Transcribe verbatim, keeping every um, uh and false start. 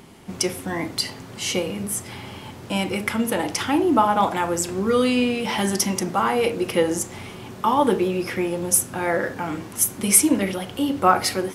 different shades, and it comes in a tiny bottle, and I was really hesitant to buy it because all the B B creams are, um, they seem they're like eight bucks for the